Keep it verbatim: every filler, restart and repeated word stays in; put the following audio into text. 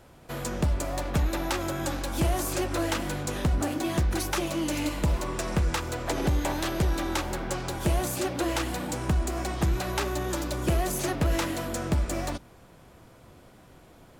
Если бы мы не отпустили, если бы, если бы.